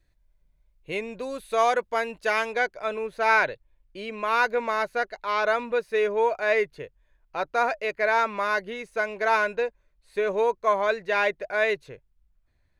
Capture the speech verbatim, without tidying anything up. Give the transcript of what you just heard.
हिन्दू सौर पञ्चाङ्गक अनुसार ई माघ मासक आरम्भ सेहो अछि, अतः एकरा 'माघी सङ्ग्रान्द' सेहो कहल जाइत अछि।